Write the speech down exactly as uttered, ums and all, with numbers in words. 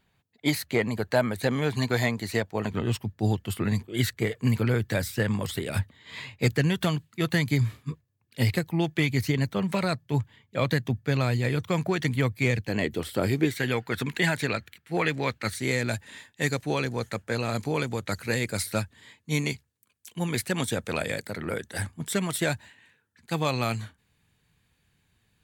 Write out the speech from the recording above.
iskee niin tämmöisiä, myös niin henkisiä puolia, kun joskus puhuttu, sulle niin iskee niin löytää semmoisia. Että nyt on jotenkin, ehkä klubiikin siinä, että on varattu ja otettu pelaajia, jotka on kuitenkin jo kiertäneet jossain hyvissä joukkoissa, mutta ihan siellä puoli vuotta siellä, eikä puoli vuotta pelaa, puoli vuotta Kreikassa, niin, niin mun mielestä semmoisia pelaajia ei tarvitse löytää. Mutta semmoisia tavallaan